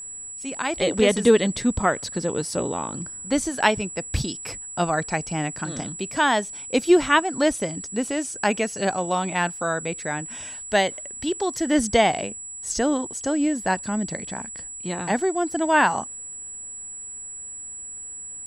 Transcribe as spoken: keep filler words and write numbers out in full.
See, I think it, we had to do it in two parts because it was so long. This is, I think, the peak of our Titanic content. Mm. Because if you haven't listened, this is, I guess, a, a long ad for our Patreon, but people to this day still still use that commentary track. Yeah. Every once in a while.